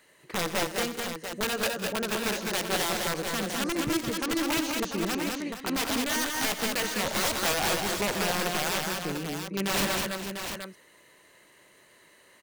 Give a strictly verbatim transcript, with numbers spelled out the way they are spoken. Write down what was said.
Because I think one of the one of the questions I get asked all the time is, how many pages, how many weights should you, how many, I'm like, I'm not a professional author, I just wrote my autobiography, you know, and I'm, you know, and I'm,